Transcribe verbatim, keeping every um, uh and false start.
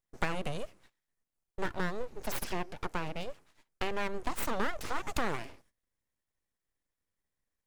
baby. Not long, just had a baby. And um, that's a long time ago.